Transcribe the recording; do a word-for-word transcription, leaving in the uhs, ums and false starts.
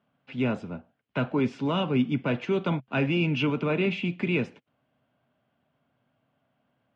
язва. Такой славой и почетом овеян животворящий крест,